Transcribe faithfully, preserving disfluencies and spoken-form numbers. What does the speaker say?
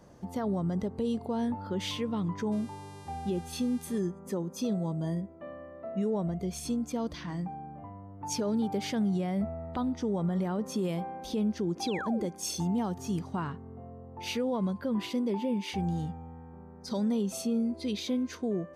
在我们的悲观和失望中，也亲自走近我们，与我们的心交谈。求你的圣言帮助我们了解天主救恩的奇妙计划，使我们更深地认识你，从内心最深处